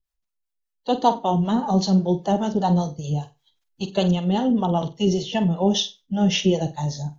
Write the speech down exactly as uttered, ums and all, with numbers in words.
Tot el Palmar els envoltava durant el dia, i Canyamel, malaltís i gemegós, no eixia de casa.